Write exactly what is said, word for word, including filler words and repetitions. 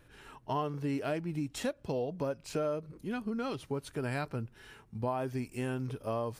on the I B D tip poll, but, uh, you know, who knows what's going to happen by the end of